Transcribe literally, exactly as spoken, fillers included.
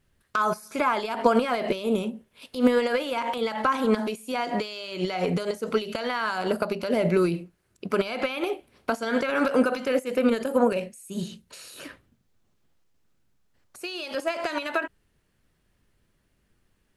Australia ponía V P N y me lo veía en la página oficial de, la, de donde se publican la, los capítulos de Bluey. Y ponía V P N, para solamente ver un, un capítulo de siete minutos como que, sí. Sí, entonces también aparte...